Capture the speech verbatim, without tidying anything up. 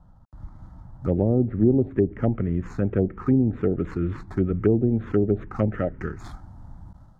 The large real estate companies sent out cleaning services to the building service contractors.